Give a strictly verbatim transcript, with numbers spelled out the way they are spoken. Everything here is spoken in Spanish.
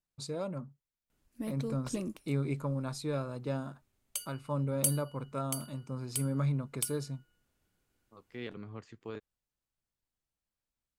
océano. Metal Entonces, Clink. y, y como una ciudad allá al fondo en la portada. Entonces sí me imagino que es ese. Ok, a lo mejor sí puede.